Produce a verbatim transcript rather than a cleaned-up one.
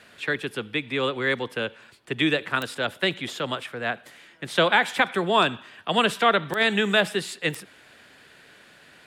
Church, it's a big deal that we're able to, to do that kind of stuff. Thank you so much for that. And so Acts chapter one, I want to start a brand new message. And